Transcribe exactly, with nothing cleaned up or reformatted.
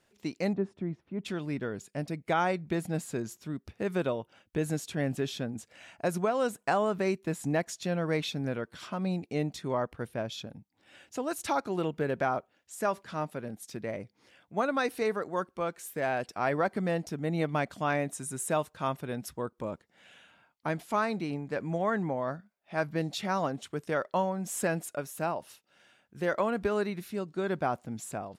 the industry's future leaders and to guide businesses through pivotal business transitions, as well as elevate this next generation that are coming into our profession. So let's talk a little bit about self-confidence today. One of my favorite workbooks that I recommend to many of my clients is the Self-Confidence Workbook. I'm finding that more and more have been challenged with their own sense of self, their own ability to feel good about themselves.